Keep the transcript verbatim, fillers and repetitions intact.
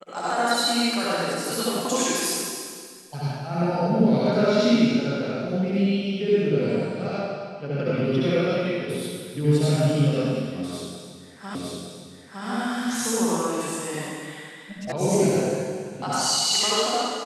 新しい方ですか、それとも古種ですか？あ、あの、もう新しい、だからコンビニに出るぐらいだったら、やっぱりどちらかというと量産品だと思います。はあ、そうなんですね。青いの。あ、島田さん。